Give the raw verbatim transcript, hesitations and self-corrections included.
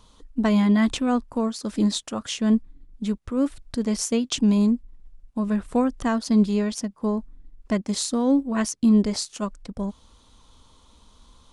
by a natural course of instruction you proved to the sage men over four thousand years ago that the soul was indestructible.